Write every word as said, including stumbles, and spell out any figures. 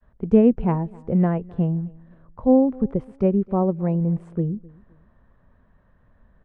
The day passed and night came, cold with a steady fall of rain and sleet.